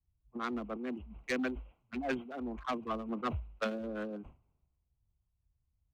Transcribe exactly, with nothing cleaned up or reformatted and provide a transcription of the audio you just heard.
يكون عندنا برنامج متكامل من أجل أنه نحافظوا على نظافة